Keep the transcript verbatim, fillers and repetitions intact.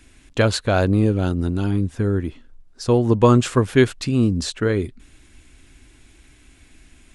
Just got in on the nine thirty. Sold the bunch for fifteen straight.